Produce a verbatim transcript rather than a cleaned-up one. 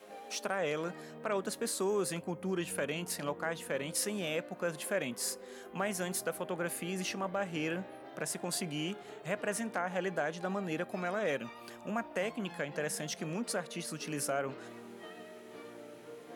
mostrar ela para outras pessoas, em culturas diferentes, em locais diferentes, em épocas diferentes. Mas antes da fotografia existe uma barreira para se conseguir representar a realidade da maneira como ela era. Uma técnica interessante que muitos artistas utilizaram